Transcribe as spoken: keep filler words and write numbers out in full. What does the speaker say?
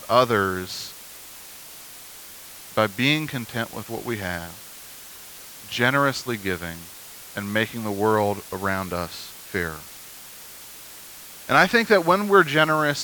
others by being content with what we have, generously giving, and making the world around us fairer. And I think that when we're generous